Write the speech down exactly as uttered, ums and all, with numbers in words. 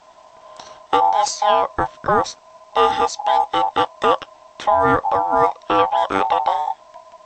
And this year, of course, there has been an attack throughout the world every other day.